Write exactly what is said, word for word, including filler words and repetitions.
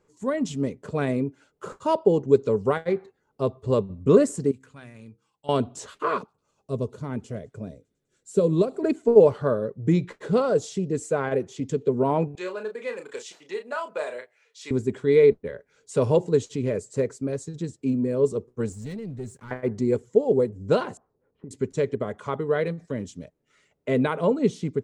infringement claim coupled with the right of publicity claim on top of a contract claim. So luckily for her, because she decided she took the wrong deal in the beginning because she didn't know better, she was the creator. So hopefully she has text messages, emails of presenting this idea forward. Thus, she's protected by copyright infringement. And not only is she protected